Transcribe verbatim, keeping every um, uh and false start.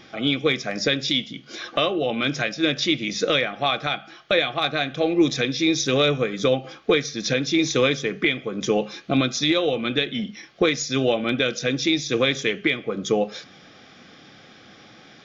反应会产生气体，而我们产生的气体是二氧化碳，二氧化碳通入澄清石灰水中，会使澄清石灰水变浑浊。那么只有我们的乙会使我们的澄清石灰水变浑浊。